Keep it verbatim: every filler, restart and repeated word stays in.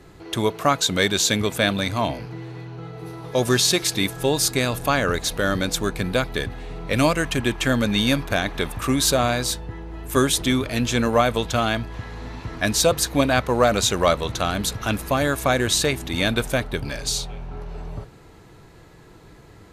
to approximate a single-family home. Over sixty full-scale fire experiments were conducted in order to determine the impact of crew size, first due engine arrival time, and subsequent apparatus arrival times on firefighter safety and effectiveness.